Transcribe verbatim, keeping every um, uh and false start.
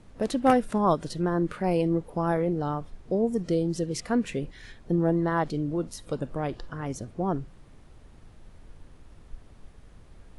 Better by far that a man pray and require in love all the dames of his country, than run mad in woods for the bright eyes of one.